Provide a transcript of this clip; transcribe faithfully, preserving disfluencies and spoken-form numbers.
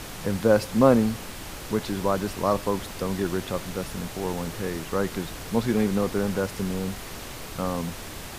invest money, which is why just a lot of folks don't get rich off investing in four oh one K's, right? Because most people don't even know what they're investing in. Um,